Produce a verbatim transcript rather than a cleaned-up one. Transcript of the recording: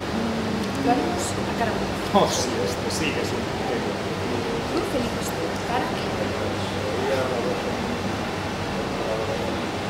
Lo haremos a cara bonita. Oh, sí, esto sí que es un pequeño. Tú, Felipe, cara.